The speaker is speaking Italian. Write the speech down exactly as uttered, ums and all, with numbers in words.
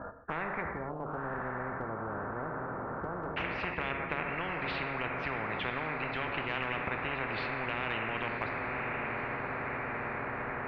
anche se hanno come argomento la guerra, quando si tratta non di simulazione, cioè non di giochi che hanno la pretesa di simulare in modo